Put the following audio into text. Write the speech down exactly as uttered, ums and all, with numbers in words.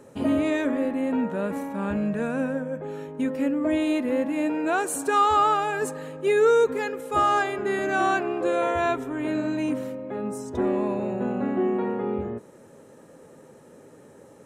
Hear it in the thunder, you can read it in the stars, you can find it under every leaf and stone.